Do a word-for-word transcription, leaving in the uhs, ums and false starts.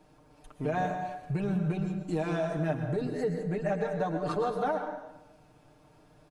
بال بال يا إمام بالأداء ده والإخلاص ده